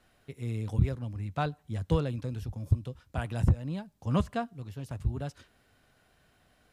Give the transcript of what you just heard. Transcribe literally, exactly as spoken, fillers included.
eh, gobierno municipal y a todo el ayuntamiento en su conjunto para que la ciudadanía conozca lo que son estas figuras